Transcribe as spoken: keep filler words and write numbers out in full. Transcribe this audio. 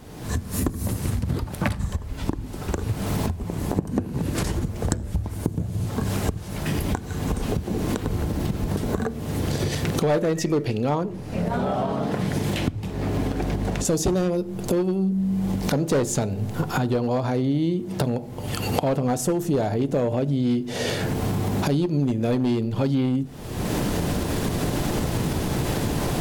各位弟兄姊妹平安。平安。首先咧，我都感謝神啊，讓我喺同我同阿 Sophia 喺度可以喺呢五年裏面可以